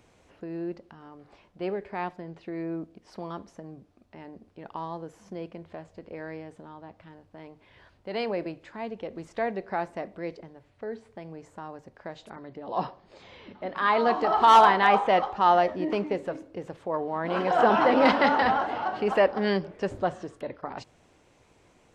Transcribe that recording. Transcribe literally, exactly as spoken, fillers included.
food. Um, they were traveling through swamps and, and you know, all the snake-infested areas and all that kind of thing. But anyway, we tried to get, we started to cross that bridge, and the first thing we saw was a crushed armadillo. And I looked at Paula and I said, Paula, you think this is a forewarning of something? She said, mm, just let's just get across.